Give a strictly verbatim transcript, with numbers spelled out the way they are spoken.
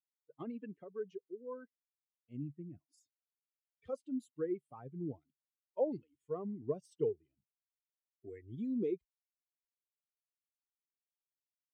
uneven coverage, or anything else. Custom Spray five in one, only from Rust-Oleum. When you make